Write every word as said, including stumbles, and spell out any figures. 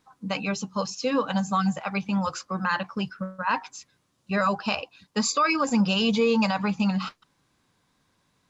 that you're supposed to, and as long as everything looks grammatically correct, you're okay. The story was engaging and everything, and